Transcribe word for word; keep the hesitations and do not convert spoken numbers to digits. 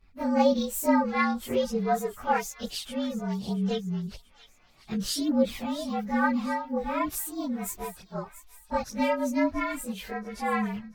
The lady so maltreated was of course extremely indignant, and she would fain have gone home without seeing the spectacle, but there was no passage for return.